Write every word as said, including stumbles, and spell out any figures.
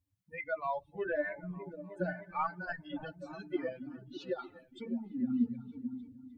那个老夫人在阿难尼的指点下终于